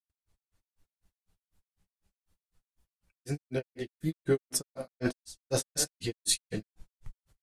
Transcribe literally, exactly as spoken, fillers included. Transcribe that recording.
Sie sind in der Regel viel kürzer als das restliche Lyschen.